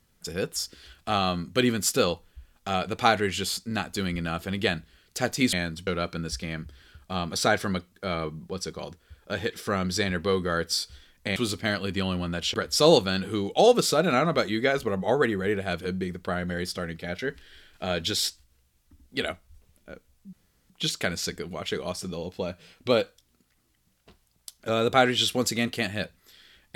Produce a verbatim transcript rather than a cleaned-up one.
to hits. Um, but even still, uh, the Padres just not doing enough. And again, Tatis fans showed up in this game, um, aside from a uh, what's it called, a hit from Xander Bogaerts, and was apparently the only one that showed. Brett Sullivan, who all of a sudden, I don't know about you guys, but I'm already ready to have him be the primary starting catcher. Uh, just you know, uh, just kind of sick of watching Austin Nola play. But uh, the Padres just once again can't hit.